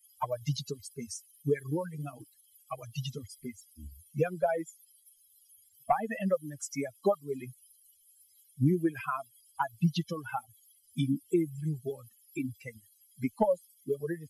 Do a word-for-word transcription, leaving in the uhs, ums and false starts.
our digital space. We're rolling out our digital space. Mm. Young guys, by the end of next year, God willing, we will have a digital hub in every ward in Kenya, because we have already